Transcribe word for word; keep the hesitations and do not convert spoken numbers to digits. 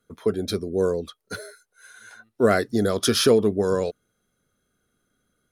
to put into the world, right? You know, to show the world